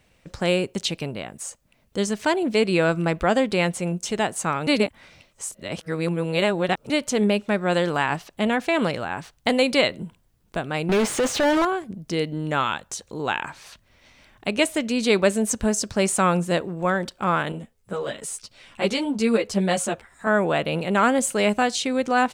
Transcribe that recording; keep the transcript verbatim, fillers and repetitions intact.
play the chicken dance. There's a funny video of my brother dancing to that song. Did it to make my brother laugh and our family laugh, and they did. But my new sister-in-law did not laugh. I guess the D J wasn't supposed to play songs that weren't on the list. I didn't do it to mess up her wedding, and honestly, I thought she would laugh